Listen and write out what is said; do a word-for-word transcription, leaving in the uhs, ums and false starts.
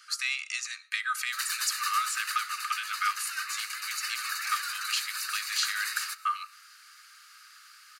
State isn't bigger favorites in this one. Honestly, I probably would put it at about fourteen points, even with how well Michigan has played this year. Um,